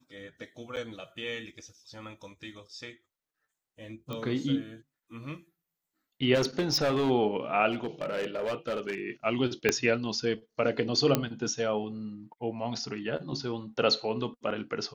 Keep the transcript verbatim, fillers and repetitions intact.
que te cubren la piel y que se fusionan contigo, sí. Ok, y, Entonces, ujú. ¿y has pensado algo para el avatar de algo especial, no sé, para que no solamente sea un, un monstruo y ya, no sé, un trasfondo para el personaje?